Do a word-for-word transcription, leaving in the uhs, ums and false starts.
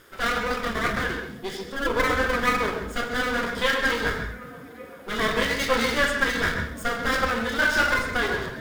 ಪ್ರಧಾನಮಂತ್ರಿ ಮಾತಾಡಿ ಇಷ್ಟು ಹೋರಾಟಗಳು ಮಾಡ್ತಾರೆ, ಸರ್ಕಾರ ನಮ್ಗೆ ಕೇಳ್ತಾ ಇಲ್ಲ, ನಮ್ಮ ಬೇಡಿಕೆಗಳು ಈಡೇರಿಸ್ತಾ ಇಲ್ಲ, ಸರ್ಕಾರ ನಿರ್ಲಕ್ಷ್ಯ ಪಡಿಸ್ತಾ ಇದೆ.